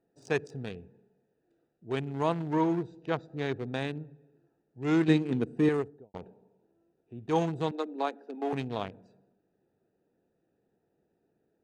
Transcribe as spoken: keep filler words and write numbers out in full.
said to me, when one rules justly over men, ruling in the fear of God, he dawns on them like the morning light.